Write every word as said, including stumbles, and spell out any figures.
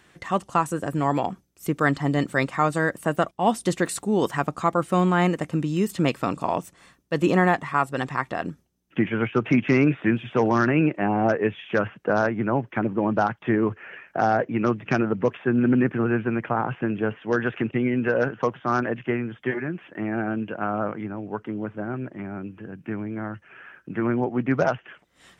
held classes as normal. Superintendent Frank Hauser says that all district schools have a copper phone line that can be used to make phone calls, but the internet has been impacted. Teachers are still teaching, students are still learning. Uh, it's just, uh, you know, kind of going back to, uh, you know, kind of the books and the manipulatives in the class, and just we're just continuing to focus on educating the students and, uh, you know, working with them and uh, doing our doing what we do best.